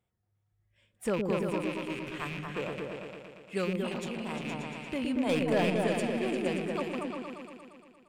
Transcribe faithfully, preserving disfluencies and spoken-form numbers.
走过坎坷，荣誉之门对于每个走进个人客户